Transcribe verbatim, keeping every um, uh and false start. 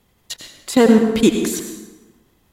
Ten peaks.